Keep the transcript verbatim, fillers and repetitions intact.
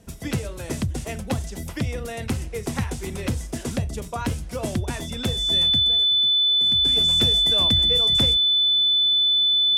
feeling, and what you're feeling is happiness. Let your body go as you listen. Let it flow through your system. It'll take